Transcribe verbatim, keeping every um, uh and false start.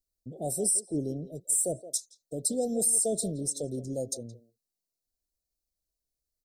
of his schooling except that he almost certainly studied Latin.